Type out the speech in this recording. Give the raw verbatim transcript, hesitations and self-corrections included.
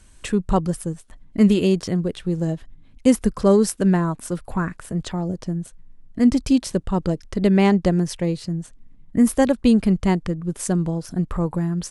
true publicist in the age in which we live is to close the mouths of quacks and charlatans, and to teach the public to demand demonstrations instead of being contented with symbols and programs.